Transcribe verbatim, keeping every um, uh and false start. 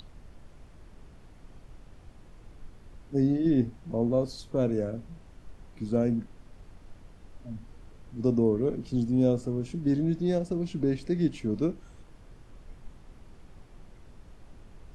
İyi iyi. Vallahi süper ya. Güzel. Bu da doğru. İkinci Dünya Savaşı. Birinci Dünya Savaşı beşte geçiyordu.